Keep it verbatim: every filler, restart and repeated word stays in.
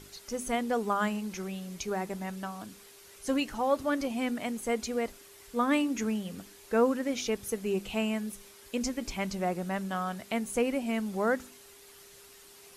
to send a lying dream to Agamemnon. So he called one to him and said to it, "Lying dream, go to the ships of the Achaeans, into the tent of Agamemnon, and say to him word